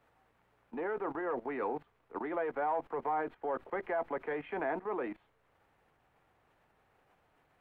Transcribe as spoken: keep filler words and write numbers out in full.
Near the rear wheels, the relay valve provides for quick application and release